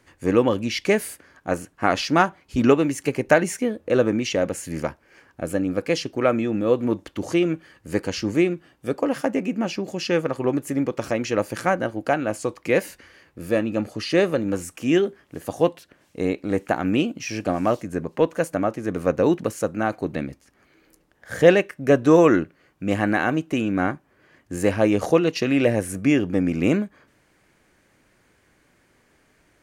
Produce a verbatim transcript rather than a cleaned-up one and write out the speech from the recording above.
ולא מרגיש כיף, אז האשמה היא לא במזקקת טליסקר, אלא במי שהיה בסביבה. אז אני מבקש שכולם יהיו מאוד מאוד פתוחים וקשובים, וכל אחד יגיד מה שהוא חושב. אנחנו לא מצילים פה את החיים של אף אחד, אנחנו כאן לעשות כיף, ואני גם חושב, אני מזכיר, לפחות אה, לטעמי, אני חושב שגם אמרתי את זה בפודקאסט, אמרתי את זה בוודאות בסדנה הקודמת. חלק גדול מהנאה מטעימה, זה היכולת שלי להסביר במילים,